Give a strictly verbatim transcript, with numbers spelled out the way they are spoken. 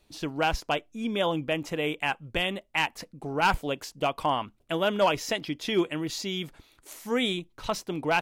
to rest by emailing Ben today at ben at graflix dot com and let him know I sent you too, and receive free custom graphics